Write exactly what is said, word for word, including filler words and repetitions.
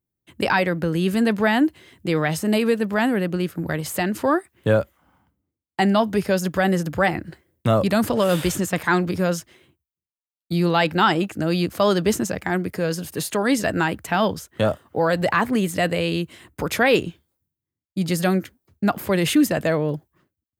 They either believe in the brand, they resonate with the brand, or they believe in where they stand for. Yeah. And not because the brand is the brand. No. You don't follow a business account because you like Nike. No, you follow the business account because of the stories that Nike tells. Yeah. Or the athletes that they portray. You just don't, not for the shoes that they will